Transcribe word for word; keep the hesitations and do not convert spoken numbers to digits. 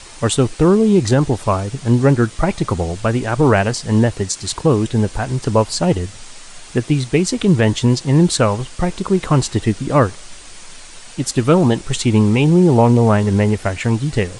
are so thoroughly exemplified and rendered practicable by the apparatus and methods disclosed in the patent above cited, that these basic inventions in themselves practically constitute the art, its development proceeding mainly along the line of manufacturing details.